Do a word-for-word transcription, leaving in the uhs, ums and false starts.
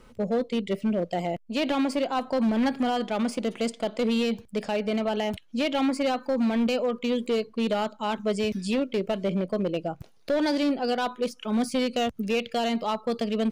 बहुत ही डिफरेंट होता है। ये ड्रामा सीरियल आपको मन्नत मुराद ड्रामा सीरियल रिप्लेस करते हुए दिखाई देने वाला है। ये ड्रामा सीरियल आपको मंडे और ट्यूसडे की रात आठ बजे जियो टी पर देखने को मिलेगा। तो नाज़रीन, अगर आप इस ड्रामा सीरियल का वेट कर रहे हैं तो आपको तकरीबन